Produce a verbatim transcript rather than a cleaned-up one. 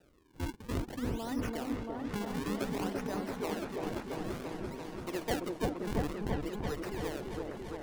Limestone.